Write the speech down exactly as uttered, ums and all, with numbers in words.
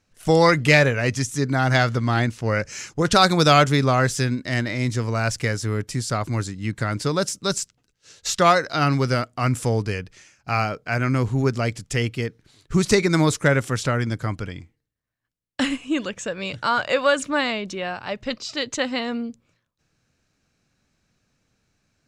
Forget it. I just did not have the mind for it. We're talking with Audrey Larson and Angel Velasquez, who are two sophomores at UConn. So let's let's start on with a Unfolded. Uh, I don't know who would like to take it. Who's taking the most credit for starting the company? He looks at me. Uh, it was my idea. I pitched it to him